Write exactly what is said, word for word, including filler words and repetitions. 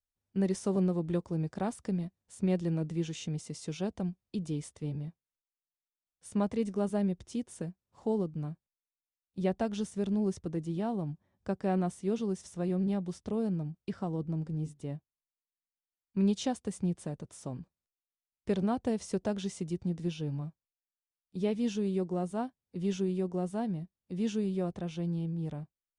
нарисованного блеклыми красками с медленно движущимися сюжетом и действиями. Смотреть глазами птицы холодно. Я также свернулась под одеялом, как и она съежилась в своем необустроенном и холодном гнезде. Мне часто снится этот сон. Пернатая все так же сидит недвижимо. Я вижу ее глаза, вижу ее глазами, вижу ее отражение мира.